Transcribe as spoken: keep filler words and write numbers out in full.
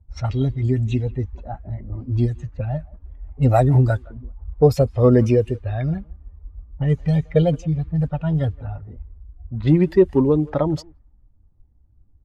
සරල පිළිවෙත් ජීවිත ජීවිත ඡාය ඒ වගේ හුඟක් පොසත් පොළ ජීවිත ඡායන අනිත්‍ය කළ ජීවිතේට පටන් ගත්තා අපි ජීවිතේ පුළුවන් තරම්